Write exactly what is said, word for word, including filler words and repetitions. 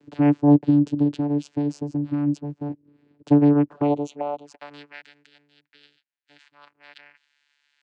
Careful painted each other's faces and hands with it, till they were quite as red as any red Indian would be, if not redder.